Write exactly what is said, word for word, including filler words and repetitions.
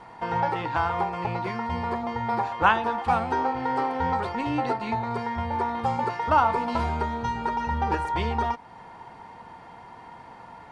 How need you, light and flowers needed you, loving you, it's been my